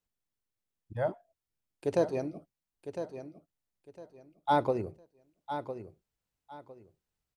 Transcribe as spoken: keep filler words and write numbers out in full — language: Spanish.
¿Ya? ¿Qué estás estudiando? ¿Qué estás estudiando? ¿Qué estás estudiando? Ah, código. Ah, código. Ah, código.